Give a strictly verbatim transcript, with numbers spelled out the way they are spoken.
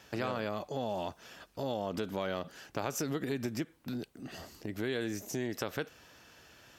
Ja, ja, oh, oh, das war ja, da hast du wirklich, das gibt, ich will ja nicht zerfett,